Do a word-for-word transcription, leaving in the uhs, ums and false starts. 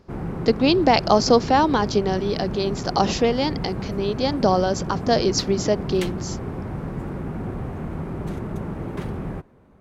The greenback also fell marginally against the Australian and Canadian dollars after its recent gains.